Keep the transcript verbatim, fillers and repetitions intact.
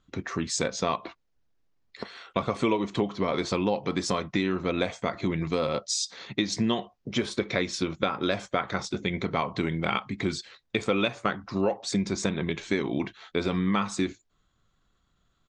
Patrice sets up. Like, I feel like we've talked about this a lot, but this idea of a left back who inverts, it's not just a case of that left back has to think about doing that, because if a left back drops into centre midfield, there's a massive